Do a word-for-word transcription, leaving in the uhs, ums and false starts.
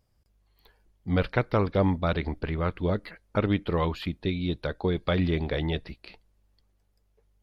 Merkatal-ganbaren pribatuak arbitro auzitegietako epaileen gainetik.